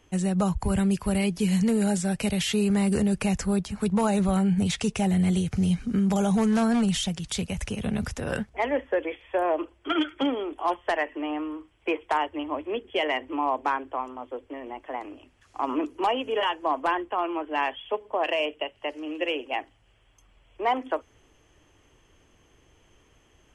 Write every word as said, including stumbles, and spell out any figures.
Ezzel akkor, amikor egy nő azzal keresi meg önöket, hogy, hogy baj van, és ki kellene lépni valahonnan, és segítséget kér önöktől. Először is uh, azt szeretném tisztázni, hogy mit jelent ma a bántalmazott nőnek lenni. A mai világban a bántalmazás sokkal rejtettebb, mint régen. Nem csak